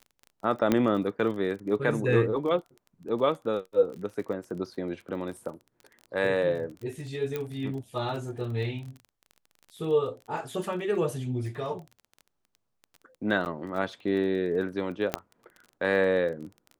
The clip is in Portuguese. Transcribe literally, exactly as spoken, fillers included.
Ah, tá, me manda, eu quero ver. Eu, Pois quero, eu, é. eu gosto, eu gosto da, da sequência dos filmes de Premonição. É, Esses dias eu vi Mufasa também. Sua, ah, sua família gosta de musical? não, acho que eles iam odiar. É,